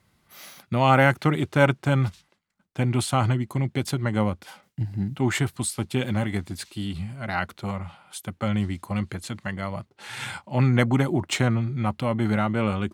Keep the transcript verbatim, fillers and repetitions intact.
No a reaktor ITER, ten, ten dosáhne výkonu pět set megawattů. Mm-hmm. To už je v podstatě energetický reaktor s tepelným výkonem pět set megawattů. On nebude určen na to, aby vyráběl